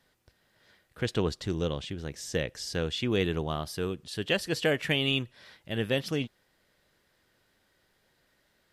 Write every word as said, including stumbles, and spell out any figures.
Crystal was too little. She was like six, so she waited a while. So so Jessica started training, and eventually